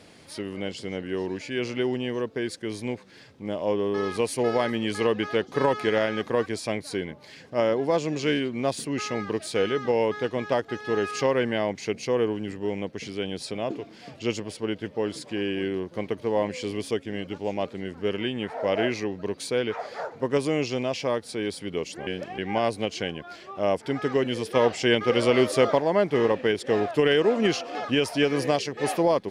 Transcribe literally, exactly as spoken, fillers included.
Wewnętrzne na Białorusi. Jeżeli Unia Europejska znów za słowami nie zrobi te kroki, realne kroki sankcyjne. Uważam, że nas słyszą w Brukseli, bo te kontakty, które wczoraj miałem, przedwczoraj, również byłem na posiedzeniu Senatu Rzeczypospolitej Polskiej, kontaktowałem się z wysokimi dyplomatami w Berlinie, w Paryżu, w Brukseli, pokazują, że nasza akcja jest widoczna i ma znaczenie. W tym tygodniu została przyjęta rezolucja Parlamentu Europejskiego, w której również jest jeden z naszych postulatów.